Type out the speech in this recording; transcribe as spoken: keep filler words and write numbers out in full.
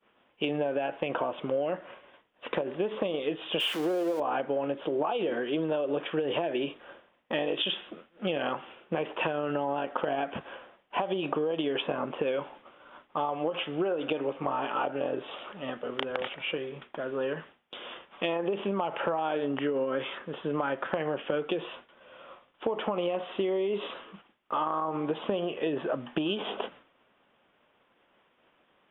even though that thing costs more. It's because this thing is just really reliable, and it's lighter, even though it looks really heavy. And it's just, you know, nice tone and all that crap. Heavy, grittier sound, too. Um, works really good with my Ibanez amp over there, which I'll show you guys later. And this is my pride and joy. This is my Kramer Focus four twenty S series. Um, this thing is a beast.